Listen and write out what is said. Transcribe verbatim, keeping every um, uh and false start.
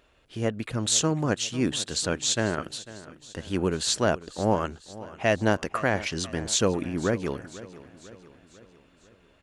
He had become so much used to such sounds that he would have slept on had not the crashes been so irregular.